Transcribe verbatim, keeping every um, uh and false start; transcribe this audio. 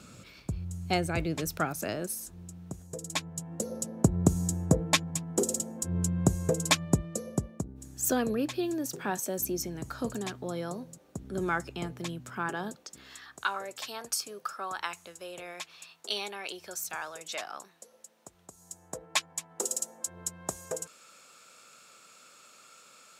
as I do this process. So I'm repeating this process using the coconut oil, the Marc Anthony product, our Cantu Curl Activator, and our Eco Styler Gel.